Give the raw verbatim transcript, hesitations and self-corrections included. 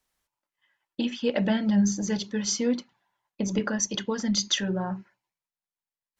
If he abandons that pursuit, it's because it wasn't true love.